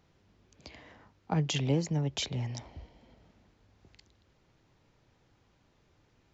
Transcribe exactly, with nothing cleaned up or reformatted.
от железного члена